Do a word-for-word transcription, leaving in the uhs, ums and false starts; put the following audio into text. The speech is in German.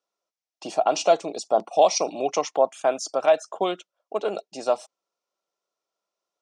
Die Veranstaltung ist bei Porsche- und Motorsport-Fans bereits Kult und in dieser